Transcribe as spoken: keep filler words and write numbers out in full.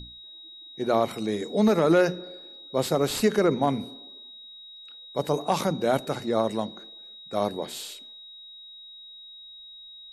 het daar gelê. Onder hulle was daar 'n sekere man, wat al agt en dertig jaar lank daar was.